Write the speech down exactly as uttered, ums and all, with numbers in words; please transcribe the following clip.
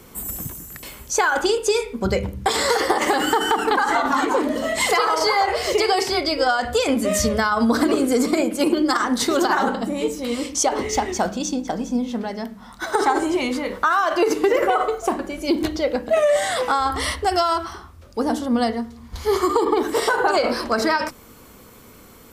小提琴不对，这个是这个是这个电子琴呢、啊，魔力姐姐已经拿出来了。小提琴，小小小提琴，小提琴是什么来着？小提琴是啊，对对对，小提琴是这个啊。那个我想说什么来着？对，我说要。